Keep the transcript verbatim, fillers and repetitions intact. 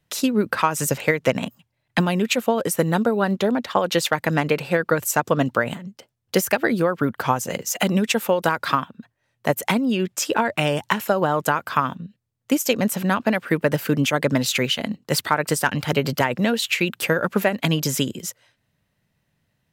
key root causes of hair thinning, and My Nutrafol is the number one dermatologist-recommended hair growth supplement brand. Discover your root causes at Nutrafol dot com. That's N U T R A F O L dot com. These statements have not been approved by the Food and Drug Administration. This product is not intended to diagnose, treat, cure, or prevent any disease.